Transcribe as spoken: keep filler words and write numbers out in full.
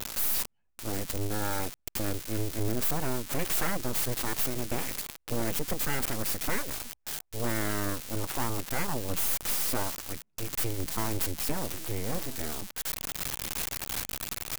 Like in, uh, in, in Minnesota, Drake filed those three tracks in a day. You know, like you can tell if they were Soprano, where when LaFon McDowell was shot like eighteen times and killed a few years ago.